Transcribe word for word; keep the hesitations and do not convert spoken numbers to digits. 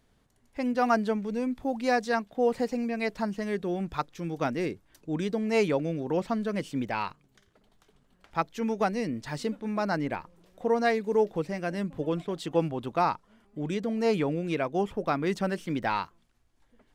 행정안전부는 포기하지 않고 새 생명의 탄생을 도운 박 주무관을 우리 동네 영웅으로 선정했습니다. 박 주무관은 자신뿐만 아니라 코로나십구로 고생하는 보건소 직원 모두가 우리 동네 영웅이라고 소감을 전했습니다.